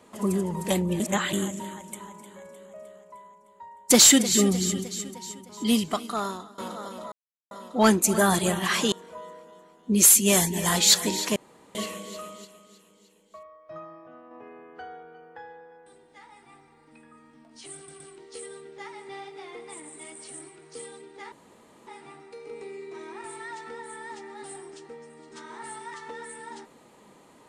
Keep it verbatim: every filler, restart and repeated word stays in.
قيودا من الحيد تشدني للبقاء وانتظار الرحيل، نسيان العشق الكريم.